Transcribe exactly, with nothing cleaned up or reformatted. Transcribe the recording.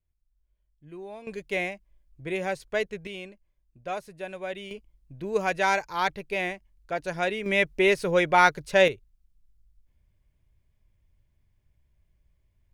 लुओंगकेँ बृहस्पति दिन, दस जनवरी दू हजार आठकेँ कचहरीमे पेश होयबाक छै।